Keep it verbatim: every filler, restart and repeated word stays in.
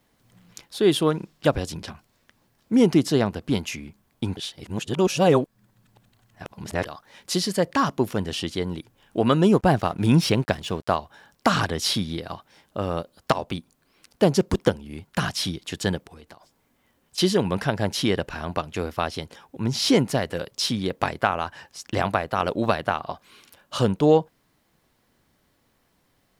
所以说要不要紧张？面对这样的变局，应谁都是有。我们来讲，其实，在大部分的时间里，我们没有办法明显感受到大的企业啊，呃，倒闭，但这不等于大企业就真的不会倒。其实我们看看企业的排行榜，就会发现，我们现在的企业百大啦、两百大了、五百大啊，很多